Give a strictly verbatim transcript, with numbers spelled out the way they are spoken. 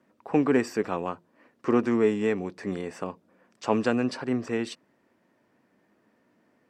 콩그레스가와 브로드웨이의 모퉁이에서 점잖은 차림새의